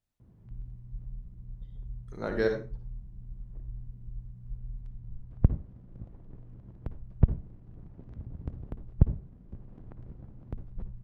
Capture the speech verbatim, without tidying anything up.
لا جامد.